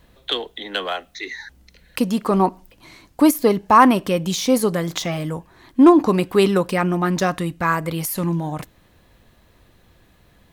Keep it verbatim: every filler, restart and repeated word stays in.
in avanti. Che dicono: questo è il pane che è disceso dal cielo, non come quello che hanno mangiato i padri e sono morti.